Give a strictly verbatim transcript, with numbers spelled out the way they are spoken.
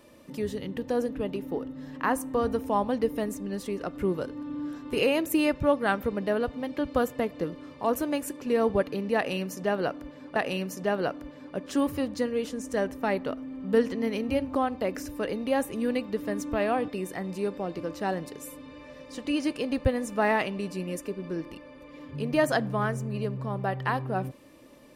in two thousand twenty-four, as per the formal Defense Ministry's approval. The A M C A program, from a developmental perspective, also makes it clear what India aims to develop. India aims to develop a true fifth-generation stealth fighter, built in an Indian context for India's unique defense priorities and geopolitical challenges. Strategic independence via indigenous capability. India's advanced medium combat aircraft